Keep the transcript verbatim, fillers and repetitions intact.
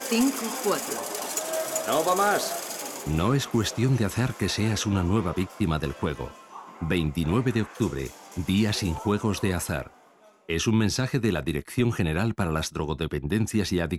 cinco, cuatro. No va más. No es cuestión de azar que seas una nueva víctima del juego. veintinueve de octubre, Día sin juegos de azar. Es un mensaje de la Dirección General para las Drogodependencias y Adicciones.